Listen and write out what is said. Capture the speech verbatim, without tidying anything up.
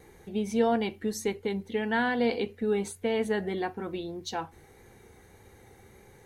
Divisione più settentrionale e più estesa della provincia.